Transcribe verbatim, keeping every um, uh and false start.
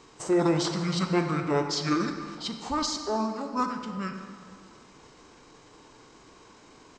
Photos to music monday dot c a. So Chris, are you ready to make